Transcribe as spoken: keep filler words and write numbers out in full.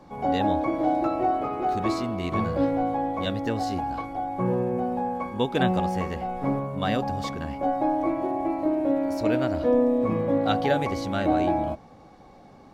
でも苦しんでいるならやめてほしいんだ。僕なんかのせいで迷ってほしくない。それなら諦めてしまえばいいもの。